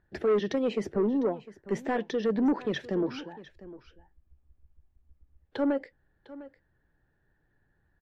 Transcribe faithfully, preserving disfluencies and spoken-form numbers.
Twoje życzenie się spełniło, wystarczy, że dmuchniesz w te muszle. Tomek